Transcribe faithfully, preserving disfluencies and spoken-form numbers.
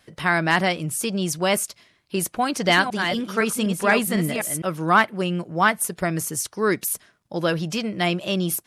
At Parramatta in Sydney's West, he's pointed out the increasing brazenness of right-wing white supremacist groups, although he didn't name any specific